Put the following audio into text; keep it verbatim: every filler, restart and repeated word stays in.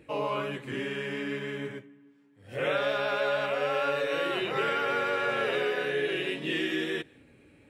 Ольки, гей, гей, ні.